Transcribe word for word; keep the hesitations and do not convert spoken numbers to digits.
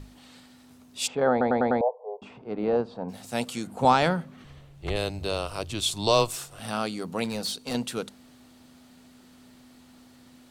sharing it is. And thank you, choir. And uh, I just love how you're bringing us into it.